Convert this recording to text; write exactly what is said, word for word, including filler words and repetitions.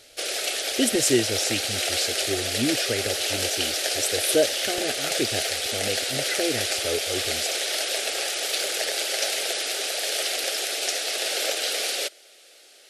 Businesses are seeking to secure new trade opportunities as the third China-Africa Economic and Trade Expo opens.